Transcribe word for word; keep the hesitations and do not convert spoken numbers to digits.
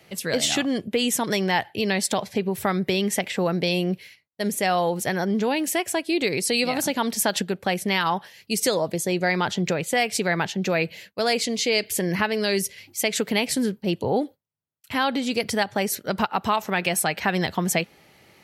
It's really It not. shouldn't be something that, you know, stops people from being sexual and being themselves and enjoying sex like you do. So you've yeah. obviously come to such a good place now. You still obviously very much enjoy sex. You very much enjoy relationships and having those sexual connections with people. How did you get to that place apart from, I guess, like having that conversation?